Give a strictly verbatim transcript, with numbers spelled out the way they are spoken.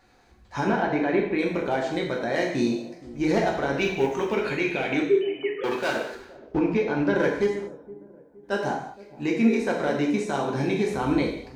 थाना अधिकारी प्रेम प्रकाश ने बताया कि यह अपराधी होटलों पर खड़ी गाड़ियों को तोड़कर उनके अंदर रखे तथा लेकिन इस अपराधी की सावधानी के सामने